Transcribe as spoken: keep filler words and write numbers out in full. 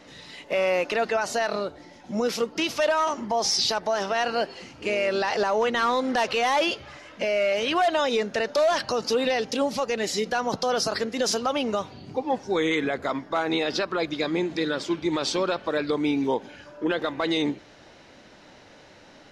Eh, creo que va a ser muy fructífero, vos ya podés ver que la, la buena onda que hay, eh, y bueno, y entre todas construir el triunfo que necesitamos todos los argentinos el domingo. ¿Cómo fue la campaña ya prácticamente en las últimas horas para el domingo? Una campaña